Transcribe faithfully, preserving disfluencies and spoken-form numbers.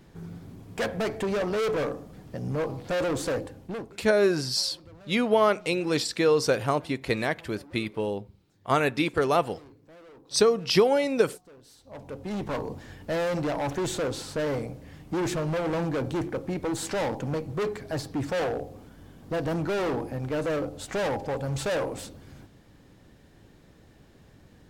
Get back to your labor. And Pharaoh said, look. Because you want English skills that help you connect with people on a deeper level. So join the of the people and their officers, saying, you shall no longer give the people straw to make brick as before. Let them go and gather straw for themselves.